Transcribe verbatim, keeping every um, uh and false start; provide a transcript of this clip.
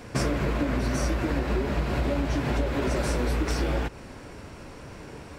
São conduzir ciclomotor, que é um tipo de autorização especial.